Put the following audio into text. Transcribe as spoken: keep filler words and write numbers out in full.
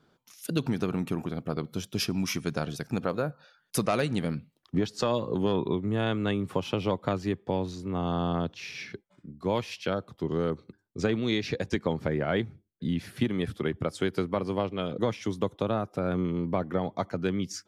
według mnie w dobrym kierunku tak naprawdę. To, to się musi wydarzyć tak naprawdę. Co dalej? Nie wiem. Wiesz co, bo miałem na InfoSharze okazję poznać gościa, który zajmuje się etyką w A I i w firmie, w której pracuję, to jest bardzo ważne, gościu z doktoratem, background akademicki,